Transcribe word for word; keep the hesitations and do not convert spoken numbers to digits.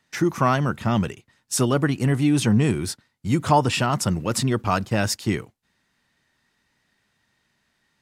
True crime or comedy, celebrity interviews or news, you call the shots on what's in your podcast queue.